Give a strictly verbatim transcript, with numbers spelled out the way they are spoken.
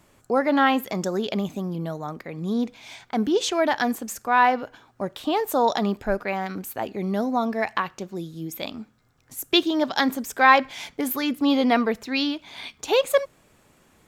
Organize and delete anything you no longer need, and be sure to unsubscribe or cancel any programs that you're no longer actively using. Speaking of unsubscribe, this leads me to number three. Take some